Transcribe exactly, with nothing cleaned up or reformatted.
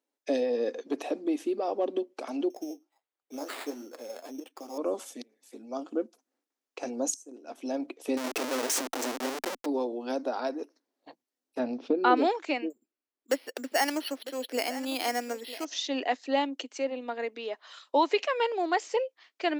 آه، بتحبي في بقى برضك عندكم ممثل آه، أمير كرارة في في المغرب، كان مثل أفلام ك- فيلم كده اسمه كازابلانكا هو وغادة عادل. كان فيلم اه جميل. ممكن، بس بس انا ما شفتوش لاني انا ما بشوفش الافلام كتير المغربية. هو في كمان ممثل كان